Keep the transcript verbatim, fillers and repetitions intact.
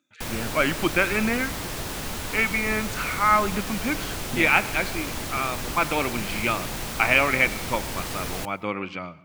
Yeah. Like, you put that in there, it'd be an entirely different picture. Yeah, I actually, um, when my daughter was young, I had already had to talk to my son, but when my daughter was young,